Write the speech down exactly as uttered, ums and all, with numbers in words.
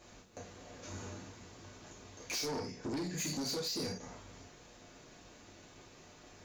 джой выключить насовсем